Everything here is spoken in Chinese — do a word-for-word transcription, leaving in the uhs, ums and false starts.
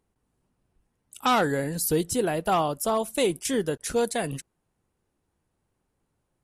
二人随即来到遭废置的车站中。